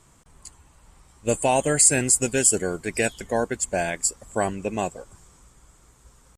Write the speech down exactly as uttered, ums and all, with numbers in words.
The father sends the visitor to get the garbage bags from the mother.